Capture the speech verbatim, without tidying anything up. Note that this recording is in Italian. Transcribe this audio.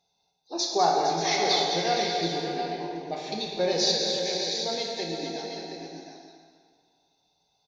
La squadra riuscì a superare il primo turno, ma finì per essere successivamente eliminata.